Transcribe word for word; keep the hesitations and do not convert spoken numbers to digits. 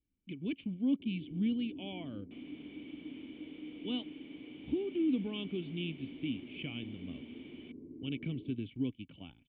Which rookies really are? Well, who do the Broncos need to see shine the most when it comes to this rookie class?